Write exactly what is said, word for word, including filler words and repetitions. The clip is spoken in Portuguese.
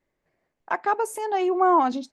Acaba sendo aí uma a gente